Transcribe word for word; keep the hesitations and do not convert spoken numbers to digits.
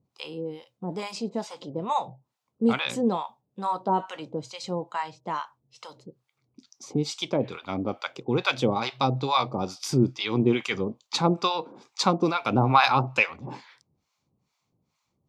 っていう、まあ、電子書籍でもみっつのノートアプリとして紹介した一つ。正式タイトルなんだったっけ？俺たちは iPad Workers ツーって呼んでるけど、ちゃんとちゃんとなんか名前あったよね。